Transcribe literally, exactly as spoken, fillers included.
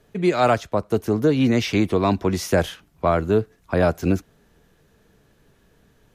Bir araç patlatıldı. Yine şehit olan polisler vardı. Hayatını